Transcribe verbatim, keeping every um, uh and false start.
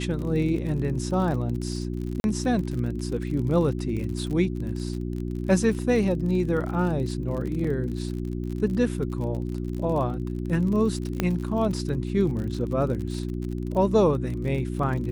patiently and in silence, in sentiments of humility and sweetness, as if they had neither eyes nor ears, the difficult, odd, and most inconstant humors of others, although they may find